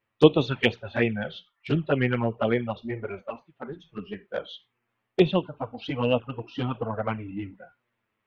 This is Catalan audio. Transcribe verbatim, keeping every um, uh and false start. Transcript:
Totes aquestes eines, juntament amb el talent dels membres dels diferents projectes, és el que fa possible la producció de programari lliure.